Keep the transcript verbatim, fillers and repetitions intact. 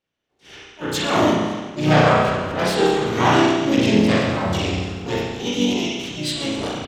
For tone, we have our progressive harmonic imaging technology with eighty-eight keys.